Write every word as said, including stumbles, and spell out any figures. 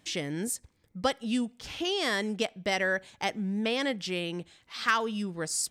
but you can get better at managing how you respond.